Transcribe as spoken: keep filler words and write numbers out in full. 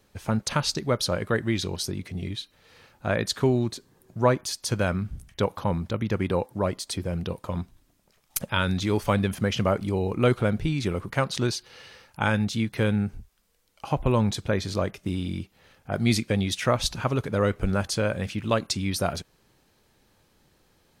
a fantastic website, a great resource that you can use. Uh, it's called write to them dot com, w w w dot write to them dot com. And you'll find information about your local M Ps, your local councillors, and you can hop along to places like the uh, Music Venues Trust, have a look at their open letter, and if you'd like to use that as